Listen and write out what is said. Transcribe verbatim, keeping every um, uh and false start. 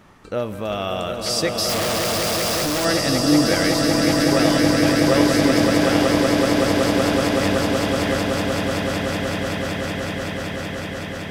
of uh, six corn and blueberries, twelve, twelve, twelve, twelve,